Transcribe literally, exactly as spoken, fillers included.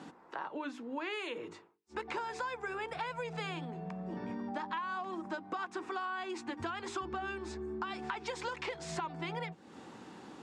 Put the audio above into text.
That was weird. Because I ruined everything. The owl, the butterflies, the dinosaur bones. I, I just look at something and it